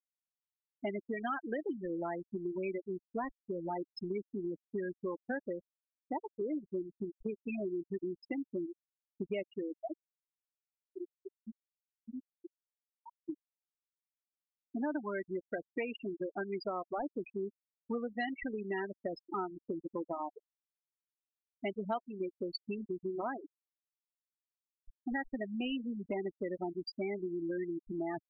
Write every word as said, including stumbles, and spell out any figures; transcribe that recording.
And if you're not living your life in the way that reflects your life's mission or spiritual purpose, that is when you can kick in and produce symptoms to get your attention. In other words, your frustrations or unresolved life issues will eventually manifest on the physical body, and to help you make those changes in life. And that's an amazing benefit of understanding and learning to master